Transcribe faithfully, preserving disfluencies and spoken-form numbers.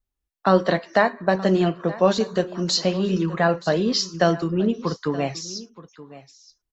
El tractat va tenir el propòsit d'aconseguir lliurar el país del domini portuguès.